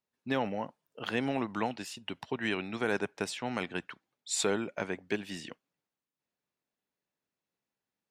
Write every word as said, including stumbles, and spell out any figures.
Néanmoins, Raymond Leblanc décide de produire une nouvelle adaptation malgré tout, seul avec Bellevision.